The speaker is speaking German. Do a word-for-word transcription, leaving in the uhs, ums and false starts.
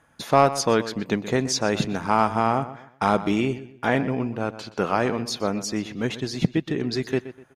des Fahrzeugs mit dem Kennzeichen H H A B hundertdreiundzwanzig möchte sich bitte im Sekretariat